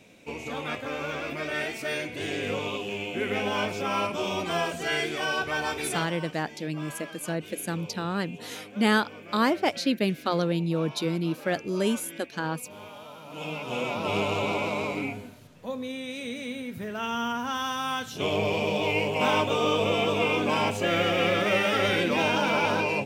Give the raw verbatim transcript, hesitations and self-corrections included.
Excited about doing this episode for some time. Now, I've actually been following your journey for at least the past